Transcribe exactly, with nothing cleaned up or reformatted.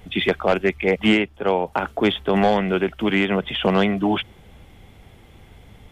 ci si accorge che dietro a questo mondo del turismo ci sono industrie